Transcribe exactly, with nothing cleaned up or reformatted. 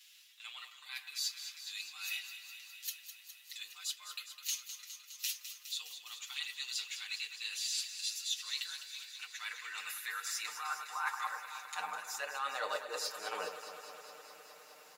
And I want to practice doing my doing my sparking. So what I'm trying to do is I'm trying to get this. This is the striker, and I'm trying to put it on the ferrocerium rod, the black part. And I'm going to set it on there like this, and then I'm going to